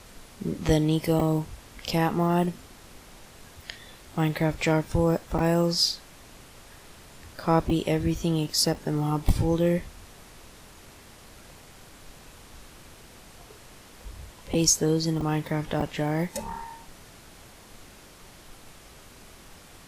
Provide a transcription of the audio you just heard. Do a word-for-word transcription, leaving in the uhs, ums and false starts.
the Nico cat mod, Minecraft jar files, copy everything except the mob folder, paste those into Minecraft.jar,